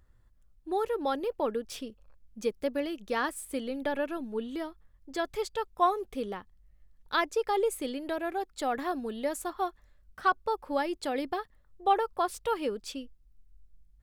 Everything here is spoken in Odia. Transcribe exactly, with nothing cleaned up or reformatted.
ମୋର ମନେପଡ଼ୁଛି ଯେତେବେଳେ ଗ୍ୟାସ୍ ସିଲିଣ୍ଡରର ମୂଲ୍ୟ ଯଥେଷ୍ଟ କମ୍ ଥିଲା। ଆଜିକାଲି ସିଲିଣ୍ଡରର ଚଢ଼ା ମୂଲ୍ୟ ସହ ଖାପ ଖୁଆଇ ଚଳିବା ବଡ଼ କଷ୍ଟ ହେଉଛି।